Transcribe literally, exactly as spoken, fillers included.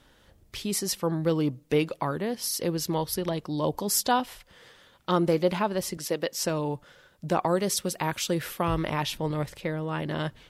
pieces from really big artists. It was mostly like local stuff. Um, they did have this exhibit. So the artist was actually from Asheville, North Carolina.